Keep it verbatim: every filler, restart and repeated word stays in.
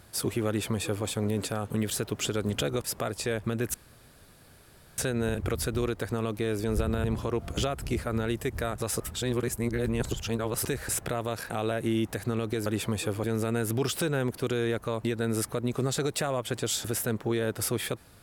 Wsłuchiwaliśmy się w osiągnięcia Uniwersytetu Przyrodniczego, wsparcie medycyny, procedury, technologie związane z chorób rzadkich, analityka, zasad w tych sprawach, ale i technologie związaliśmy się związane z bursztynem, który jako jeden ze składników naszego ciała przecież występuje. To są świat